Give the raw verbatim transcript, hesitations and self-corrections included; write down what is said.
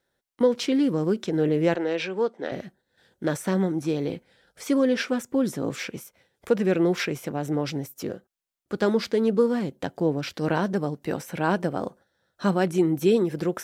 Молчаливо выкинули верное животное, на самом деле всего лишь воспользовавшись подвернувшейся возможностью. Потому что не бывает такого, что радовал пес, радовал, а в один день вдруг